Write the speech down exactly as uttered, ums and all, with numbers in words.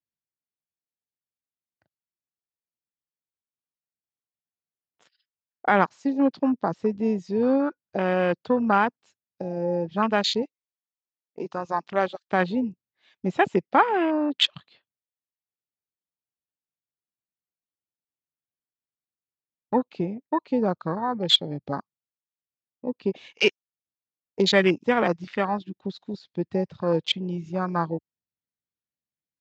Alors, si je me trompe pas, c'est des œufs, heu, tomates, heu, viande hachée et dans un plat genre tagine. Mais ça, c'est pas, heu, turc? OK, OK, d'accord. Ah bah, je savais pas. OK et et j'allais dire la différence du couscous peut-être, heu, tunisien, maro